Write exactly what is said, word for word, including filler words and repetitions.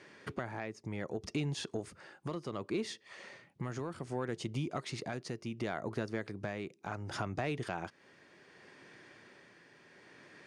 zichtbaarheid, meer opt-ins of wat het dan ook is. Maar zorg ervoor dat je die acties uitzet die daar ook daadwerkelijk bij aan gaan bijdragen.